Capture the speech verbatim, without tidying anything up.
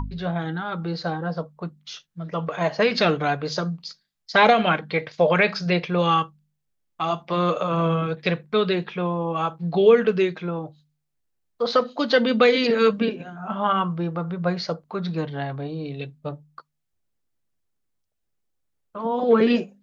जो है ना अभी सारा सब कुछ मतलब ऐसा ही चल रहा है अभी सब। सारा मार्केट फॉरेक्स देख लो आप आप क्रिप्टो देख लो, आप गोल्ड देख लो। तो सब कुछ अभी भाई अभी, हाँ अभी अभी भाई सब कुछ गिर रहा है भाई लगभग। तो वही